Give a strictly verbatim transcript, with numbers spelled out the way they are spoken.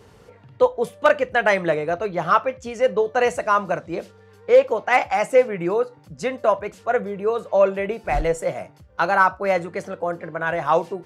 तो उस पर कितना टाइम लगेगा। तो यहां पे चीजें दो तरह से काम करती है। एक होता है ऐसे वीडियोस जिन टॉपिक्स पर वीडियोस ऑलरेडी पहले से है। अगर आप कोई एजुकेशनल कंटेंट बना रहे, हाउ टू